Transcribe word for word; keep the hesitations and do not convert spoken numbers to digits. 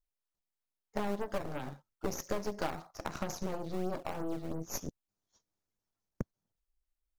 Gawr o gyngor, gwisgo dy got achos mae ry oer yn ti.